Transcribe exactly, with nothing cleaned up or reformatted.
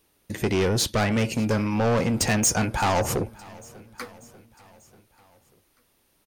videos by making them more intense and powerful.